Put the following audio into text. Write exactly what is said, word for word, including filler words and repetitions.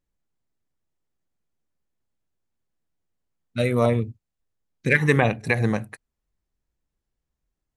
ايوه ايوه. تريح دماغك، تريح دماغك.